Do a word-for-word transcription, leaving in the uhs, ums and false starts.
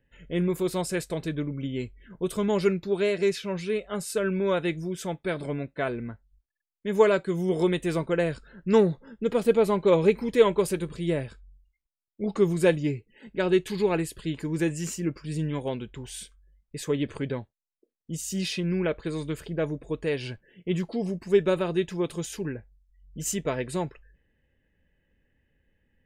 et il me faut sans cesse tenter de l'oublier. Autrement, je ne pourrais réchanger un seul mot avec vous sans perdre mon calme. Mais voilà que vous vous remettez en colère. Non, ne partez pas encore, écoutez encore cette prière. Où que vous alliez, gardez toujours à l'esprit que vous êtes ici le plus ignorant de tous, et soyez prudent. Ici, chez nous, la présence de Frida vous protège, et du coup, vous pouvez bavarder tout votre saoul. Ici, par exemple,